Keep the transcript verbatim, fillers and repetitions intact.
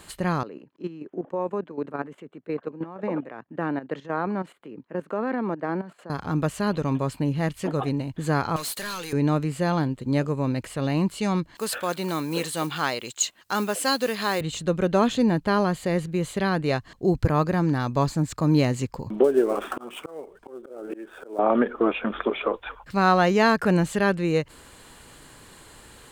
Australiji. I u povodu dvadeset petog novembra, Dana državnosti, razgovaramo danas sa ambasadorom Bosne i Hercegovine za Australiju i Novi Zeland, njegovom ekscelencijom, gospodinom Mirzom Hajrić. Ambasadore Hajrić, dobrodošli na talas S B S radija u program na bosanskom jeziku. Bolje vas našao. Pozdrav i selami vašim slušalcima. Hvala, jako nas raduje